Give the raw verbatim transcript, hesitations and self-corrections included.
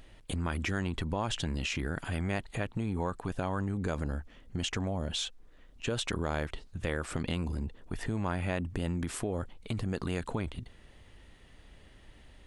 In my journey to Boston this year, I met at New York with our new governor, Mister Morris, just arrived there from England, with whom I had been before intimately acquainted.